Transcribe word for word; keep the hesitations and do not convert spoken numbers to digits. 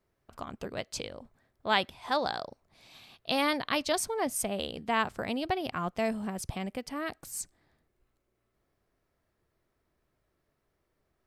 I've gone through it too. Like, hello. And I just want to say that for anybody out there who has panic attacks,